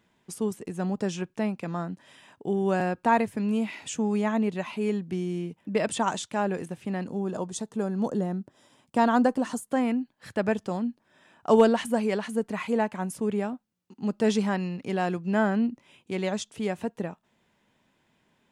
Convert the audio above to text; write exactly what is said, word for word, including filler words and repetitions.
خصوص إذا مو تجربتين كمان، وبتعرف منيح شو يعني الرحيل بأبشع أشكاله إذا فينا نقول، أو بشكله المؤلم. كان عندك لحظتين اختبرتهم. أول لحظة هي لحظة رحيلك عن سوريا متجها إلى لبنان يلي عشت فيها فترة.